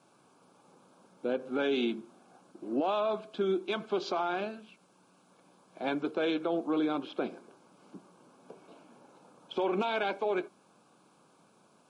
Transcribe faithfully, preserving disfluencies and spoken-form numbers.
that they love to emphasize and that they don't really understand. So tonight I thought it